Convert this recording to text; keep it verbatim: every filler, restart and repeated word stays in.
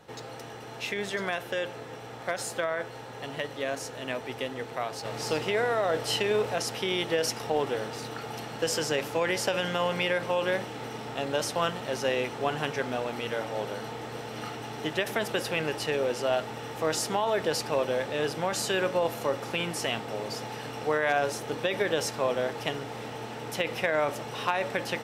Choose your method, press start, and hit yes, and it'll begin your process. So here are our two S P E disc holders. This is a forty-seven millimeter holder, and this one is a one hundred millimeter holder. The difference between the two is that for a smaller disc holder, it is more suitable for clean samples, whereas the bigger disc holder can take care of high particular